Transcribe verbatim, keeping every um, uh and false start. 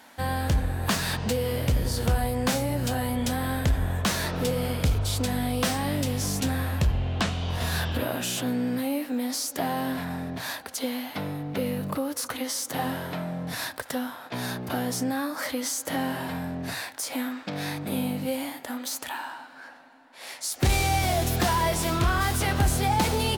Без войны война, вечная весна, брошенные в места, где бегут с креста. Кто познал Христа, тем неведом страх. Спит в каземате последний